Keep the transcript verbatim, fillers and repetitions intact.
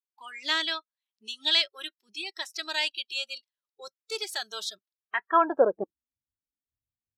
കൊള്ളാലോ, നിങ്ങളെ ഒരു പുതിയ കസ്റ്റമറായി കിട്ടിയതിൽ ഒത്തിരി സന്തോഷം. അക്കൗണ്ട് തുറക്കും.